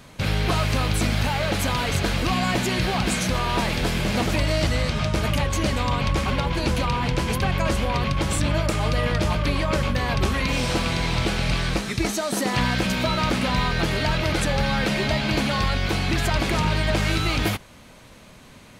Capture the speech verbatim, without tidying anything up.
Welcome to paradise. All I did was try. I'm fitting in, I'm catching on. I'm not the guy, this bad guy's one. Sooner or later I'll be your memory. You'd be so sad that you thought I'm gone. Like a Labrador, you let me on. At least I've got it every evening.